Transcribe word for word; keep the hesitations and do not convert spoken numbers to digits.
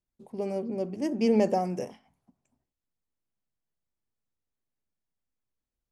kullanılabilir bilmeden de.